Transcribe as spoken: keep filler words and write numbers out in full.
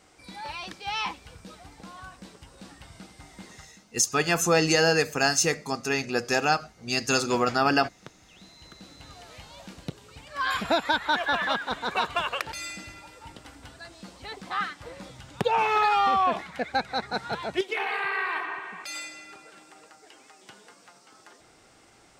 España fue aliada de Francia contra Inglaterra mientras gobernaba la...